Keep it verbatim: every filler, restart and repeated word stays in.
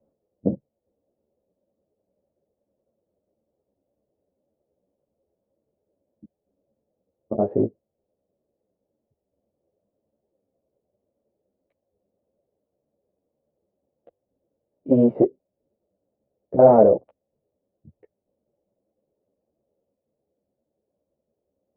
Así. Y se- claro,